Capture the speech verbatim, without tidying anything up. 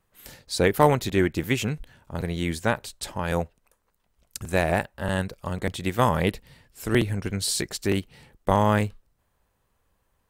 So if I want to do a division, I'm going to use that tile there, and I'm going to divide three hundred sixty by